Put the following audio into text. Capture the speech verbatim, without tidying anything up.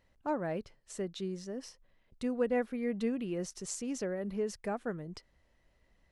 "All right," said Jesus. "Do whatever your duty is to Caesar and his government."